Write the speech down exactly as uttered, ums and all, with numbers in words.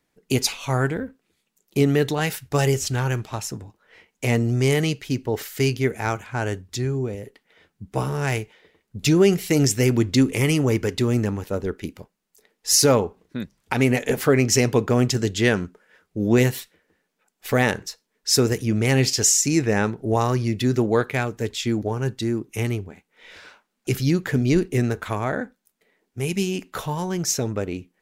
It's harder in midlife, but it's not impossible. And many people figure out how to do it by doing things they would do anyway, but doing them with other people. So, hmm. I mean, for an example, going to the gym with friends so that you manage to see them while you do the workout that you want to do anyway. If you commute in the car, maybe calling somebody